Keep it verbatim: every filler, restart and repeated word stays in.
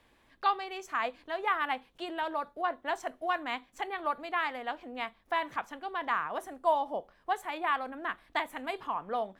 ก็ไม่ได้ใช้แล้วยาอะไรกินแล้วลดอ้วนแล้วฉันอ้วนไหมฉันยังลดไม่ได้เลยแล้วเห็นไงแฟนคลับฉันก็มาด่าว่าฉันโกหกว่าใช้ยาลดน้ำหนักแต่ฉันไม่ผอมลง